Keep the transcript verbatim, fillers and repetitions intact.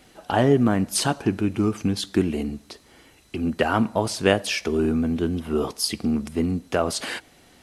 all mein Zappelbedürfnis gelinnt, im Darm auswärts strömenden, würzigen Wind aus